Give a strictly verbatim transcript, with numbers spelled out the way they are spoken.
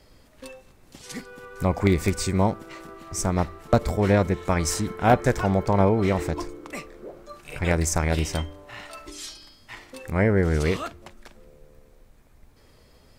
Donc oui, effectivement, ça m'a pas trop l'air d'être par ici. Ah, peut-être en montant là-haut, oui, en fait. Regardez ça, regardez ça. Oui, oui, oui, oui.